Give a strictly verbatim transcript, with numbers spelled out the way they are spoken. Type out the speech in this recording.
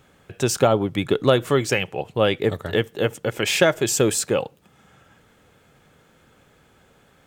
this guy would be good. Like, for example, like if, okay. if, if, if a chef is so skilled,